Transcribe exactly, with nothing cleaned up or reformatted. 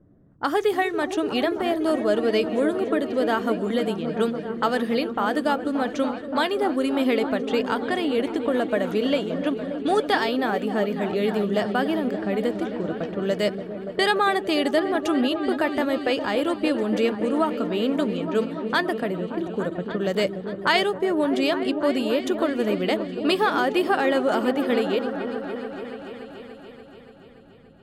அகதிகள் மற்றும் இடம்பெயர்ந்தோர் வருவதை ஒழுங்குபடுத்துவதாக உள்ளது என்றும் அவர்களின் பாதுகாப்பு மற்றும் மனித உரிமைகளை பற்றி அக்கறை எடுத்துக் கொள்ளப்படவில்லை என்றும் மூத்த ஐநா அதிகாரிகள் எழுதியுள்ள பகிரங்க கடிதத்தில் கூறப்பட்டுள்ளது. திறமான தேடுதல் மற்றும் மீட்பு கட்டமைப்பை ஐரோப்பிய ஒன்றியம் உருவாக்க வேண்டும் என்றும் அந்த கடிதத்தில் கூறப்பட்டுள்ளது. ஐரோப்பிய ஒன்றியம் இப்போது ஏற்றுக்கொள்வதை விட மிக அதிக அளவு அகதிகளை